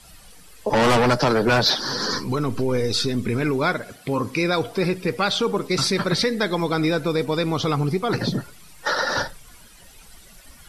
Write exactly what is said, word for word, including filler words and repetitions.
Hola, buenas tardes, Blas. Bueno, pues en primer lugar, ¿por qué da usted este paso? ¿Por qué se presenta como candidato de Podemos a las municipales?